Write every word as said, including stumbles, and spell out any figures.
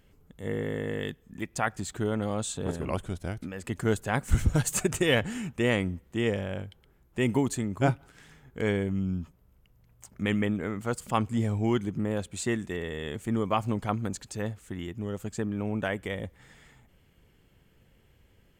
Øh, lidt taktisk kørende også. Man skal øh, også køre stærkt. Man skal køre stærkt for det første. Det er, det er, en, det er, det er en god ting at kunne. Ja. Øhm, men, men øh, først og fremmest lige have hovedet lidt mere, og specielt øh, finde ud af, hvad for nogle kampe man skal tage. Fordi at nu er der for eksempel nogen, der ikke er